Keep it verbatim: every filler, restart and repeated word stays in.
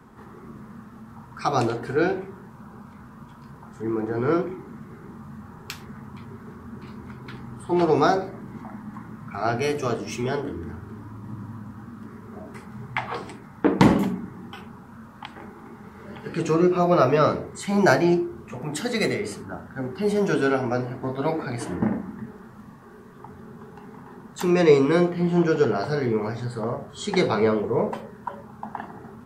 카바 너트를 제일 먼저는 손으로만 강하게 조아주시면 됩니다. 이렇게 조립하고 나면 체인 날이 조금 처지게 되어 있습니다. 그럼 텐션 조절을 한번 해보도록 하겠습니다. 측면에 있는 텐션 조절 나사를 이용하셔서 시계 방향으로